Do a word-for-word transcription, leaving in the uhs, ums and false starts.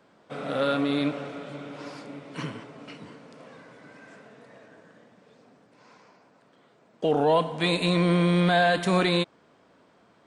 آمين. قل رب إما تريد